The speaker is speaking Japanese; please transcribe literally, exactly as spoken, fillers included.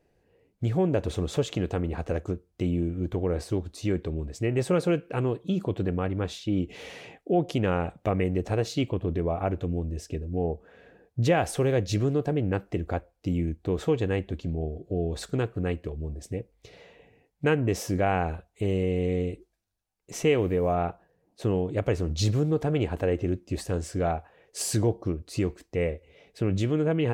日本だとその組織のために働くっていうところがすごく強いと思うんですね。で、それはそれ、あの、いいことでもありますし、大きな場面で正しいことではあると思うんですけども、じゃあそれが自分のためになってるかっていうと、そうじゃない時も少なくないと思うんですね。なんですが、えー、西洋では、その、やっぱりその自分のために働いてるっていうスタンスがすごく強くて、その自分のために